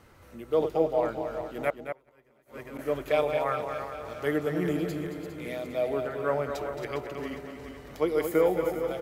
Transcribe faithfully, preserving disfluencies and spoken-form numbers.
When you build a pole barn, you never, you never they can build a cattle barn bigger than we need it, and uh, we're going to grow into it. We hope to be completely filled within the next